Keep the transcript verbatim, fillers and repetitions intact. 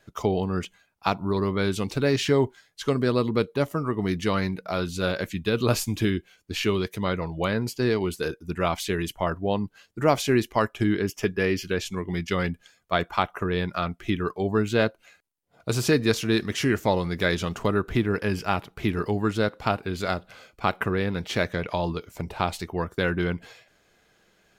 co-owners at RotoViz. On today's show, it's going to be a little bit different. We're going to be joined, as uh, if you did listen to the show that came out on Wednesday, it was the, the Draft Series Part one. The Draft Series Part two is today's edition. We're going to be joined by Pat Kerrane and Peter Overzet. As I said yesterday, make sure you're following the guys on Twitter. Peter is at Peter Overzet, Pat is at Pat Kerrane, and check out all the fantastic work they're doing.